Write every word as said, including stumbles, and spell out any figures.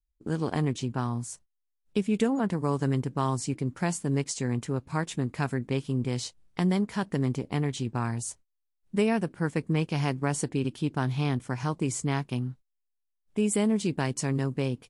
Little energy balls. If you don't want to roll them into balls, you can press the mixture into a parchment-covered baking dish, and then cut them into energy bars. They are the perfect make-ahead recipe to keep on hand for healthy snacking. These energy bites are no-bake,